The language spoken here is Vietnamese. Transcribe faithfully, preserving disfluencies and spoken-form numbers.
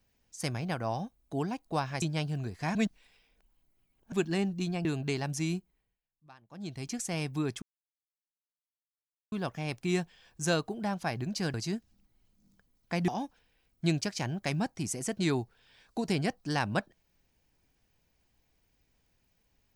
Xe máy nào đó cố lách qua hai đi nhanh hơn người khác. Vượt lên đi nhanh đường để làm gì? Bạn có nhìn thấy chiếc xe vừa chui lọt khe hẹp kia giờ cũng đang phải đứng chờ đợi chứ? Cái đó, nhưng chắc chắn cái mất thì sẽ rất nhiều. Cụ thể nhất là mất